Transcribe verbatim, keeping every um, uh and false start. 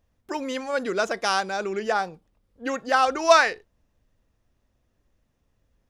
พรุ่งนี้มันหยุดราชการนะรู้หรือยังหยุดยาวด้วย